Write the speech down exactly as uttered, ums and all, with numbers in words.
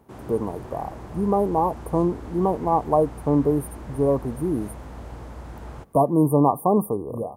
been like that. You might not turn, you might not like turn-based J R P Gs. That means they're not fun for you. Yeah.